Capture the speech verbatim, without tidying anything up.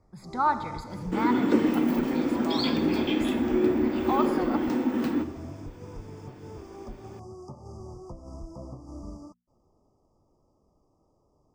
with Dodgers as manager of their baseball and Knicks, but he also